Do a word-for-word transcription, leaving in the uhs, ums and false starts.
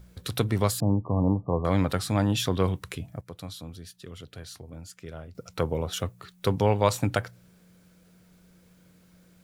Toto by vlastne nikoho nemuselo zaujímať, tak som ani išiel do hĺbky a potom som zistil, že to je slovenský raj. A to bolo šok. To bol vlastne tak